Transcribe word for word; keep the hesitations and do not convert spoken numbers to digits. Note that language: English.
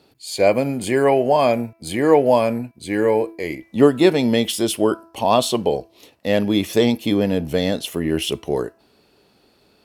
seven zero one, zero one zero eight. Your giving makes this work possible, and we thank you in advance for your support.